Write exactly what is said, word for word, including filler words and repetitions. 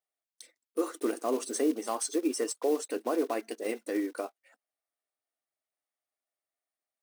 Õhtuleht alustas eelmise aasta sügisest koostööd varjupaikade M T Üga.